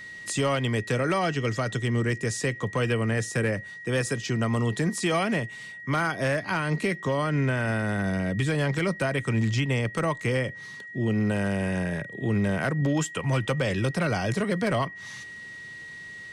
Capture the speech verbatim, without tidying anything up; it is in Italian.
meteorologico, il fatto che i muretti a secco poi devono essere deve esserci una manutenzione, ma eh, anche con eh, bisogna anche lottare con il ginepro, che è un, eh, un arbusto molto bello tra l'altro, che però